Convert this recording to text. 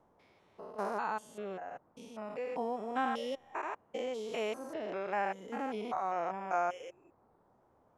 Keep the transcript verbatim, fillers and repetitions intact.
una